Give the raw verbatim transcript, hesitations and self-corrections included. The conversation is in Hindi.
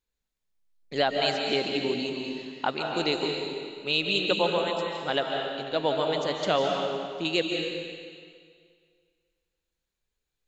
जैसे आपने इस प्लेयर की बोली, अब इनको देखो, मे बी इनका परफॉर्मेंस मतलब इनका परफॉर्मेंस अच्छा हो, ठीक है,